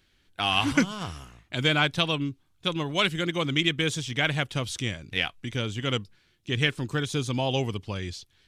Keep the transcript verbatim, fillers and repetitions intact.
Uh-huh. And then I tell them, tell them, what if you're going to go in the media business, you got to have tough skin. Yeah. Because you're going to get hit from criticism all over the place.